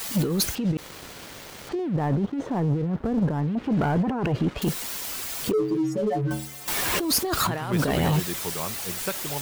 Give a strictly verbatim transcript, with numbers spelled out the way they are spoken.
दोस्त की बेटी अपनी दादी की सालगिरह पर गाने के बाद रो रही थी कि उसे लगा कि उसने खराब गाया है।